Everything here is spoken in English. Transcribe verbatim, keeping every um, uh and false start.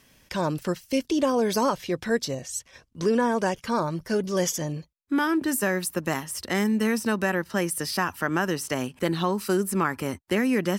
com for fifty dollars off your purchase. Blue Nile dot com, code LISTEN. Mom deserves the best, and there's no better place to shop for Mother's Day than Whole Foods Market. They're your destination